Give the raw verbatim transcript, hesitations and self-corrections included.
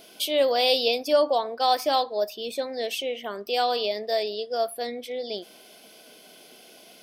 是为研究广告效果提升的市场调研的一个分支领域。